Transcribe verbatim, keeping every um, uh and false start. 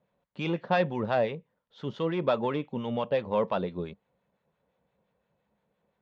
কিল খাই বুঢ়াই চুচৰি বাগৰি কোনোমতে ঘৰ পালেগৈ